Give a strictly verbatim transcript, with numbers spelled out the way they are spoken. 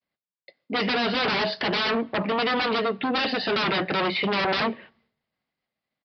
Des d'aleshores, cada any, el primer diumenge d'octubre se celebra, tradicionalment,